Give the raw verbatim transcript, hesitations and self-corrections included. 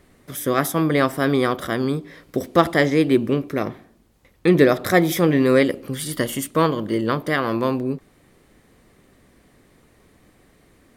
pour se rassembler en famille et entre amis pour partager des bons plats. Une de leurs traditions de Noël consiste à suspendre des lanternes en bambou